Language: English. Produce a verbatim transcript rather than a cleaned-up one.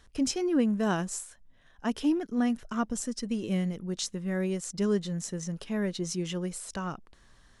Continuing thus, I came at length opposite to the inn at which the various diligences and carriages usually stopped.